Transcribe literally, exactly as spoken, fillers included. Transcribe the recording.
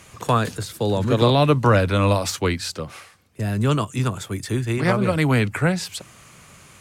quite as full on. We've got, got a lot of bread and a lot of sweet stuff. Yeah, and you're not you're not a sweet tooth either. We haven't got any weird crisps.